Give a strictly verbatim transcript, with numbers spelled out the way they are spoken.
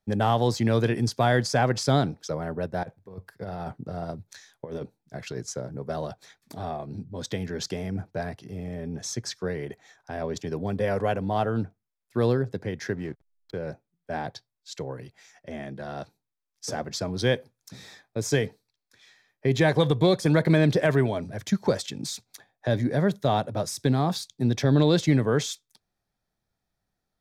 the novels, you know that it inspired Savage Son. So when I read that book, uh, uh, or the actually it's a novella, um, Most Dangerous Game, back in sixth grade, I always knew that one day I would write a modern thriller that paid tribute to that story. And uh, Savage Son was it. Let's see. Hey, Jack, love the books and recommend them to everyone. I have two questions. Have you ever thought about spinoffs in the Terminal List universe?